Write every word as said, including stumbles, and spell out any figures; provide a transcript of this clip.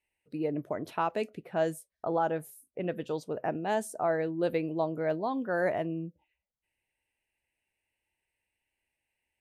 be an important topic because a lot of individuals with M S are living longer and longer, and